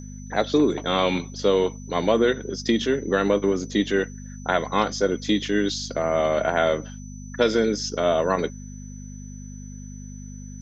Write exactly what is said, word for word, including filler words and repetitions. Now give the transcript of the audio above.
Absolutely. Um, so my mother is a teacher, grandmother was a teacher. I have aunts that are teachers. Uh, I have cousins uh, around the